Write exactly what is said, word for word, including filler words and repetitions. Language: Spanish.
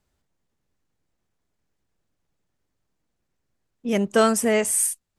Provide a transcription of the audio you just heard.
Y entonces,